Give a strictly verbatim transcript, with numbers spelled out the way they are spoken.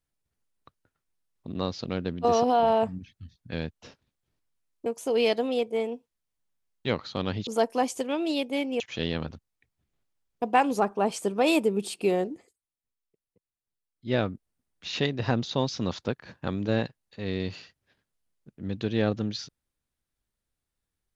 Ondan sonra öyle bir disiplin Oha. kurmuştum. Evet. Yoksa uyarı mı yedin? Yok, sonra hiç- Uzaklaştırma mı yedin? hiçbir şey yemedim. Ya ben uzaklaştırma yedim üç gün. Ya şeydi, hem son sınıftık hem de e, müdür yardımcısı